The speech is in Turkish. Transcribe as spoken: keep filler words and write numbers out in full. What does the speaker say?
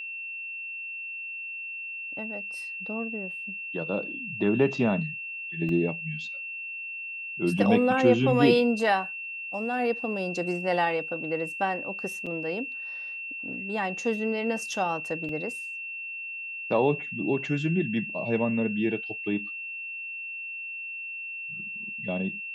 Evet, doğru diyorsun. Ya da devlet yani belediye yapmıyorsa. İşte Öldürmek bir onlar çözüm değil. yapamayınca, onlar yapamayınca biz neler yapabiliriz? Ben o kısmındayım. Yani çözümleri nasıl çoğaltabiliriz? Ya o, o çözüm değil. Bir hayvanları bir yere toplayıp yani